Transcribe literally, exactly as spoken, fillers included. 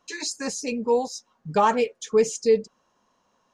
The singles got it twisted.